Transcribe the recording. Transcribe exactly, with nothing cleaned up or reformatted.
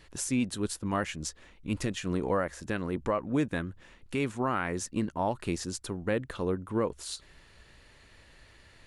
The seeds which the Martians, intentionally or accidentally, brought with them gave rise, in all cases, to red-colored growths.